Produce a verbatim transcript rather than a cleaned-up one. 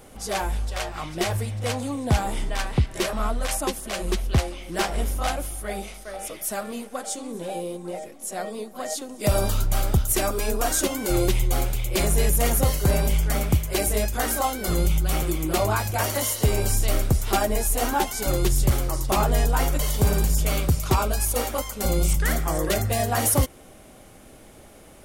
Ja, I'm everything you not. Damn, I look so flame. Nothing for the free. So tell me what you need, nigga. Tell me what you yo. Tell me what you need. Is it so green? Is it personally? You know I got the sticks. Hundreds in my jeans. I'm ballin' like the Kings. Call it super clean. I'm rippin' like some.